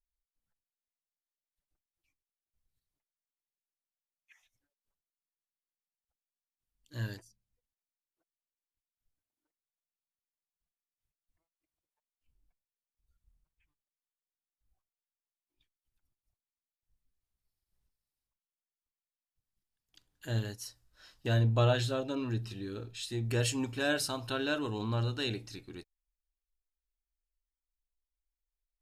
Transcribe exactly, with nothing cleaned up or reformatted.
Evet. Evet. Yani barajlardan üretiliyor. İşte gerçi nükleer santraller var. Onlarda da elektrik üretiyor.